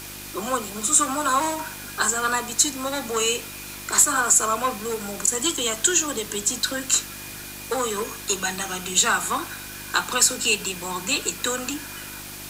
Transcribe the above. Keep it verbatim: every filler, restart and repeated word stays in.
Omoni mususu mona o azala na habitude moko boye asala sala mo blo mo. C'est-à-dire qu'il y a toujours des petits trucs oyo et bandaka déjà avant après ce qui est débordé et tondi